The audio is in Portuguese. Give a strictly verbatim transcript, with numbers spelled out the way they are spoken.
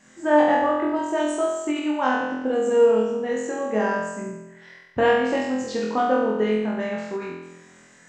Pois é, é bom que você associe um hábito prazeroso nesse lugar, assim. Pra mim fez muito sentido. Quando eu mudei também, eu fui